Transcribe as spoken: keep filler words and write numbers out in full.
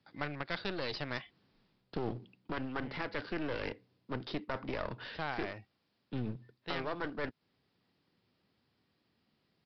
มันมันก็ขึ้นเลยใช่ไหมถูกมันมันแทบจะขึ้นเลยมันคิดแป๊บเดียวใช่อืมแต่ว่ามันเป็น